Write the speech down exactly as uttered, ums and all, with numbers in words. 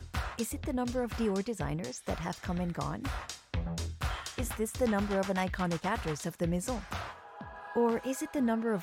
Is it the number of Dior designers that have come and gone? Is this the number of an iconic actress of the Maison? Or is it the number of